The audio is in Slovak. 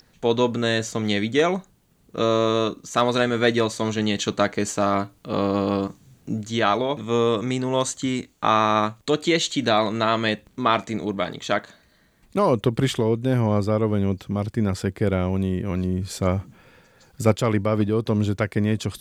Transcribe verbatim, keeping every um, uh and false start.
podobné som nevidel. Uh, samozrejme vedel som, že niečo také sa uh, dialo v minulosti a to tiež ti dal námet Martin Urbánik, však? No, to prišlo od neho a zároveň od Martina Sekera. Oni, oni sa začali baviť o tom, že také niečo